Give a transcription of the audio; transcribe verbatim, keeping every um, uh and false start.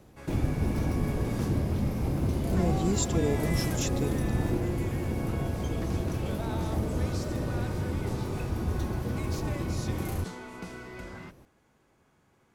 Найди история игрушек четыре.